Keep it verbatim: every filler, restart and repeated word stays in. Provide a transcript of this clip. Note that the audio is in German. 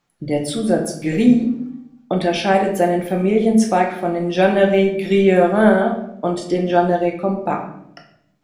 Der Zusatz Gris unterscheidet seinen Familienzweig von den Jeanneret Grieurin und den Jeanneret Compas.